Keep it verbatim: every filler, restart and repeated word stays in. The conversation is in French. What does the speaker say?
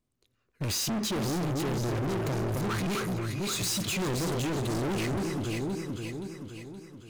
Le cimetière militaire de la montagne se situe en bordure de l'Anjou.